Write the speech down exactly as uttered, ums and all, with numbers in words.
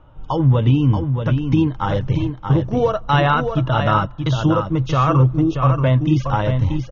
अव्वलीन तक तीन आयतें। रुकू और आयात की तादाद इस सूरत में चार रुकू और पैंतीस आयतें हैं।